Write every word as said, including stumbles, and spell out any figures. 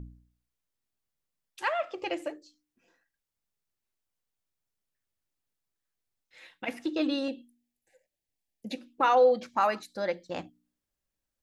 Ah, que interessante. Mas o que que ele... De qual, de qual editora que é?